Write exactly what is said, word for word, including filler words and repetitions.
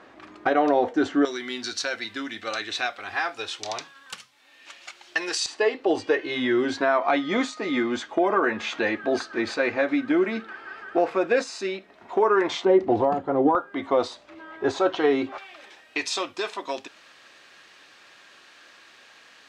I don't know if this really means it's heavy duty, but I just happen to have this one. And the staples that you use, now I used to use quarter inch staples. They say heavy duty. Well, for this seat, quarter inch staples aren't going to work because it's such a, it's so difficult.